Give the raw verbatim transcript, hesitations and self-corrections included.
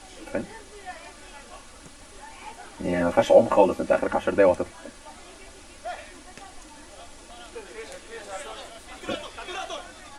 فاهم يعني ما فيهاش عمق خالص، انت اخرك عشر دقايق وهتطلع.